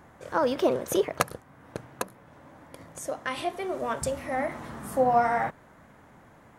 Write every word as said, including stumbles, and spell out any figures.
Oh, you can't even see her. So I have been wanting her for